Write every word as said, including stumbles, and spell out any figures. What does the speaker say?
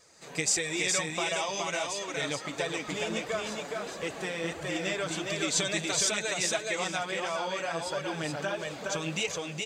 que se dieron, que se dieron para, para obras, obras del Hospital de Clínicas. Este, este dinero se utilizó en esta sala y en las que van a ver ahora en salud mental. Son diez.